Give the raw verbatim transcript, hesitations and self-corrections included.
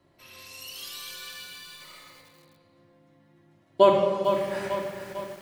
Look, look, look, look.